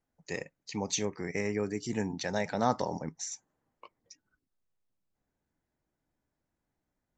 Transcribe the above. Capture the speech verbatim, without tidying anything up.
で気持ちよく営業できるんじゃないかなとは思います。